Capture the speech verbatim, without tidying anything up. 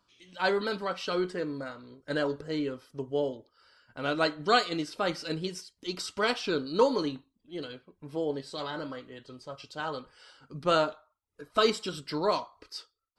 I remember I showed him um, an L P of The Wall, and I like right in his face, and his expression. Normally, you know, Vaughn is so animated and such a talent, but face just dropped